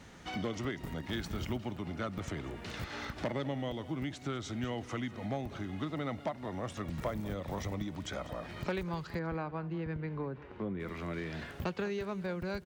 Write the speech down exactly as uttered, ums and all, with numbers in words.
Doncs bé, aquesta és l'oportunitat de fer-ho. Parlem amb l'economista senyor Felip Monge, concretament en parla la nostra companya Rosa Maria Puigserra. Felip Monge, hola, bon dia i benvingut. Bon dia, Rosa Maria. L'altre dia vam veure